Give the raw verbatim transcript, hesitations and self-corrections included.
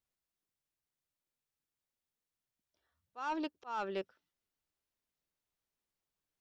павлик павлик